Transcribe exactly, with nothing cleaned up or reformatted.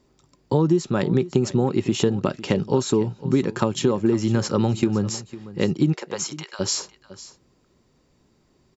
All this might make things more efficient but can also breed a culture of laziness among humans and incapacitate us.